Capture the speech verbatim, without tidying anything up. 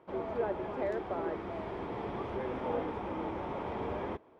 I'd be terrified.